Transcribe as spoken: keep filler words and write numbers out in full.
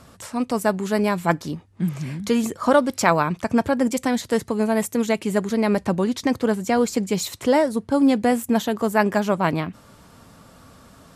są to zaburzenia wagi, mhm. czyli choroby ciała. Tak naprawdę gdzieś tam jeszcze to jest powiązane z tym, że jakieś zaburzenia metaboliczne, które zadziały się gdzieś w tle zupełnie bez naszego zaangażowania.